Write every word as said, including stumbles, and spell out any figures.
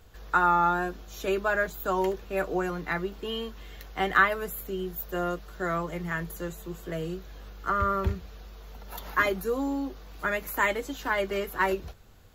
uh, shea butter, soap, hair oil, and everything. And I received the Curl Enhancer Souffle. Um, I do, I'm excited to try this. I